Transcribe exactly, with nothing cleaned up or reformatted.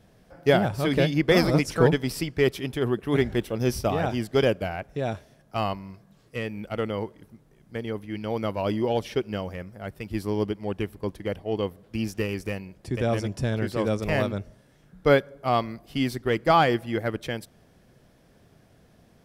Yeah, yeah so okay. he, he basically oh, turned cool. a V C pitch into a recruiting pitch on his side. Yeah. He's good at that. Yeah. Um, and I don't know if many of you know Naval. You all should know him. I think he's a little bit more difficult to get hold of these days than two thousand ten than, than or two thousand eleven. But um, he's a great guy if you have a chance